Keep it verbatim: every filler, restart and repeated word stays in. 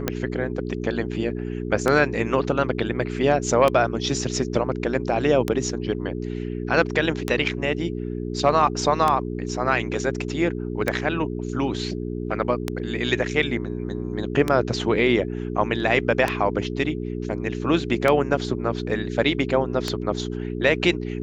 الفكرة اللي انت بتتكلم فيها. بس انا النقطة اللي انا بكلمك فيها سواء بقى مانشستر سيتي طالما اتكلمت عليها او باريس سان جيرمان، انا بتكلم في تاريخ نادي صنع صنع صنع انجازات كتير ودخل له فلوس. فانا ب... اللي داخل لي من من من قيمة تسويقية او من لعيب ببيعها وبشتري، فان الفلوس بيكون نفسه بنفسه، الفريق بيكون نفسه بنفسه. لكن